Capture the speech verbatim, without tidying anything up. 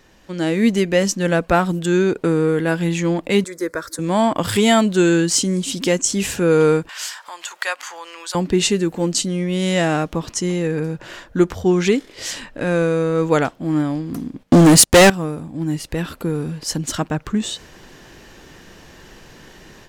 On a eu des baisses de la part de euh, la région et du département. Rien de significatif, euh, en tout cas pour nous empêcher de continuer à porter euh, le projet. Euh, voilà, on, a, on, on espère, euh, on espère que ça ne sera pas plus.